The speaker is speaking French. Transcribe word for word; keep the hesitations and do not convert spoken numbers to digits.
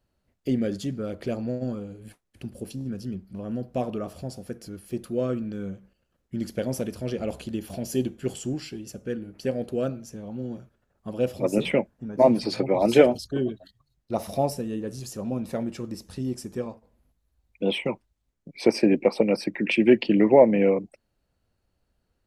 Et il m'a dit, bah clairement, euh, vu ton profil, il m'a dit, mais vraiment, pars de la France, en fait, fais-toi une, une expérience à l'étranger. Alors qu'il est français de pure souche, il s'appelle Pierre-Antoine, c'est vraiment euh, un vrai Bah, bien français. sûr. Il m'a dit, Non, il mais ça, faut ça vraiment veut rien dire, partir hein. parce que la France, il il a dit, c'est vraiment une fermeture d'esprit, et cetera. Bien sûr. Ça, c'est des personnes assez cultivées qui le voient, mais euh,